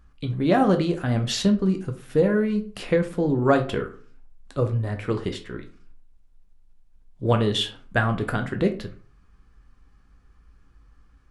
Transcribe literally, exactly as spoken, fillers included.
In reality, I am simply a very careful writer of natural history. One is bound to contradict it.